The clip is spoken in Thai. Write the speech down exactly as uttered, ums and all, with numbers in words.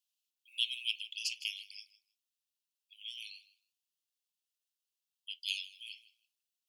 นี่มันวันหยุดราชการนะรู้หรือยังหยุดยาวไหม